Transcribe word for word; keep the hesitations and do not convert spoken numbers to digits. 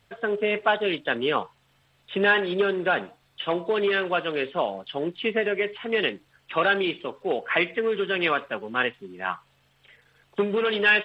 상태에 빠져 있다며 지난 이 년간 정권 이양 과정에서 정치 세력의 참여는 결함이 있었고 갈등을 조장해왔다고 말했습니다. 군부는 이날